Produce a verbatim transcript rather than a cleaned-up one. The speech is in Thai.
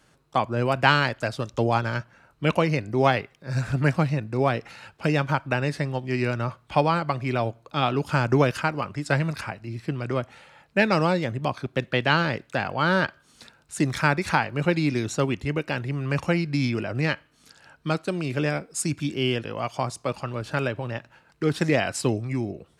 ตอบเลยว่าได้แต่ส่วนตัวนะไม่ค่อยเห็นด้วย ไม่ค่อยเห็นด้วยพยายามผลักดันให้ใช้งบเยอะๆเนาะเพราะว่าบางทีเราเอ่อลูกค้าด้วยคาดหวังที่จะให้มันขายดีขึ้นมาด้วยแน่นอนว่าอย่างที่บอกคือเป็นไปได้แต่ว่าสินค้าที่ขายไม่ค่อยดีหรือเซอร์วิสที่บริการที่มันไม่ค่อยดีอยู่แล้วเนี่ยมักจะมีเขาเรียก ซี พี เอ หรือว่า cost per conversion อะไรพวกเนี้ยโดยเฉลี่ยสูงอยู่